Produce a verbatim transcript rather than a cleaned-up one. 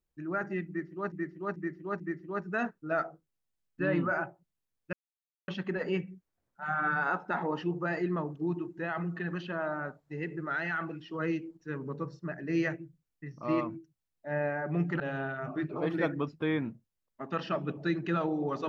دلوقتي ب- في الوقت ب- في الوقت ب- في الوقت ب- في الوقت ده لا. ازاي امم. بقى؟ باشا كده ايه، آه، افتح واشوف بقى ايه الموجود وبتاع. ممكن يا باشا تهب معايا اعمل شويه بطاطس مقليه في اه. الزيت. آه، ممكن آه، بيض افقش لك اومليت. بيضتين. اطرشق بيضتين كده واظبط